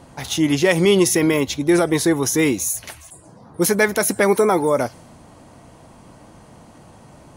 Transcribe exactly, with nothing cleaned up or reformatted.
Compartilhe, germine semente, que Deus abençoe vocês. Você deve estar se perguntando agora,